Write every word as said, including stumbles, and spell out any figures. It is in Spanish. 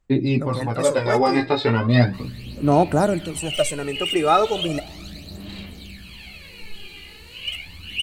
Y, y ¿no? por Que supuesto que entonces tenga buen pueden, estacionamiento. no, claro, entonces estacionamiento privado con vigila-